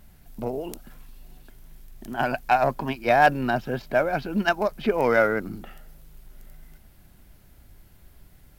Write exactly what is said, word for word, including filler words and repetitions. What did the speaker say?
ball. And I, I'll come at your head, and I says, Terry, I says, what's your errand?